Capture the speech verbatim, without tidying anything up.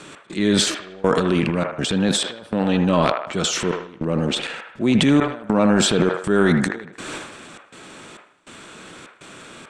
is for elite runners, and it's definitely not just for elite runners. We do have runners that are very good